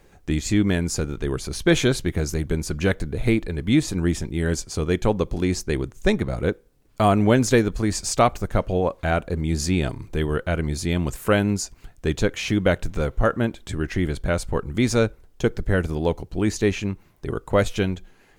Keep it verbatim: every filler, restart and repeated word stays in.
The two men said that they were suspicious because they'd been subjected to hate and abuse in recent years, so they told the police they would think about it. On Wednesday, the police stopped the couple at a museum. They were at a museum with friends. They took Xu back to the apartment to retrieve his passport and visa, took the pair to the local police station. They were questioned.